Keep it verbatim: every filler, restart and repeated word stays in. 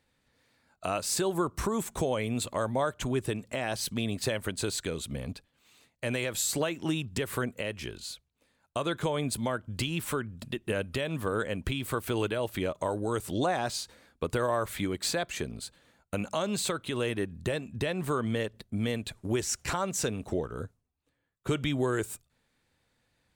Uh, silver proof coins are marked with an S, meaning San Francisco's mint, and they have slightly different edges. Other coins marked D for D- uh, Denver and P for Philadelphia are worth less, but there are a few exceptions. An uncirculated Den- Denver mint, mint Wisconsin quarter could be worth